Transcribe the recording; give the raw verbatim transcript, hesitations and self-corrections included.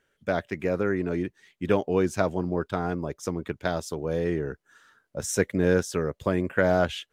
back together. You know, you, you don't always have one more time, like someone could pass away or a sickness or a plane crash.